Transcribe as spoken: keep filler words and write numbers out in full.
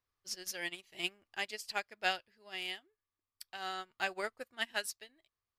or anything. I just talk about who I am. Um, I work with my husband